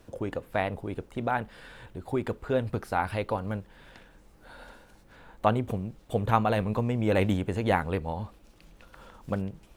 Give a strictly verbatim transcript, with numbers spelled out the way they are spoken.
คุยกับแฟนคุยกับที่บ้านหรือคุยกับเพื่อนปรึกษาใครก่อนมันตอนนี้ผมผมทำอะไรมันก็ไม่มีอะไรดีไปสักอย่างเลยหมอมัน